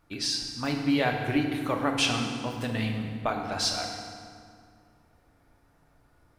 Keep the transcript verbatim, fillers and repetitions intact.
This might be a Greek corruption of the name Balthasar.